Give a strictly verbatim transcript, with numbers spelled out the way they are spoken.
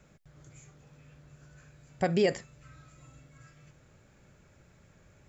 побед